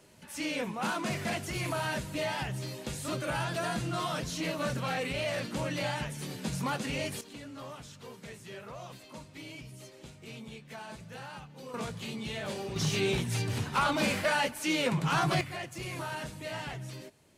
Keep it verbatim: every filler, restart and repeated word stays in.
Тим, а мы хотим опять с утра до ночи во дворе гулять, смотреть киношку, газировку пить и никогда уроки не учить. А мы хотим, а мы хотим опять